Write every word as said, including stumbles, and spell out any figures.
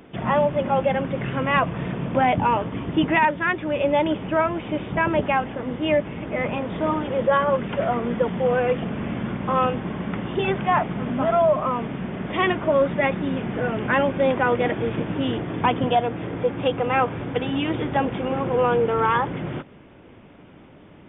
I don't think I'll get him to come out, but um, he grabs onto it, and then he throws his stomach out from here and slowly dissolves um, the forage. Um, he's got little um, tentacles that he, um, I don't think I'll get it, he, I can get him to take them out, but he uses them to move along the rocks.